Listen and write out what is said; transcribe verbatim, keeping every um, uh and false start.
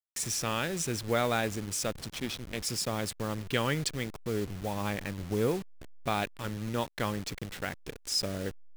exercise as well as in the substitution exercise where I'm going to include y and will, but I'm not going to contract it. So